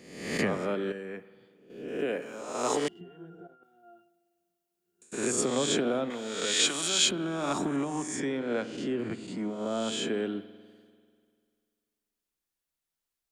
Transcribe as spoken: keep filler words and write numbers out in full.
אבל אנחנו מכירים את הרצונות שלנו בהקשר הזה שאנחנו לא רוצים להכיר בקיומה של